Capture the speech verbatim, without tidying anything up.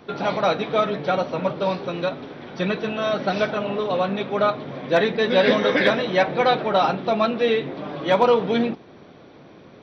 వచ్చినా కూడా అధికారులు చాలా సమర్థవంతంగా చిన్న చిన్న సంఘటనలు అవన్నీ కూడా జరిగితే జరిగి ఉండొచ్చు, కానీ ఎక్కడా కూడా అంతమంది ఎవరు ఊహించ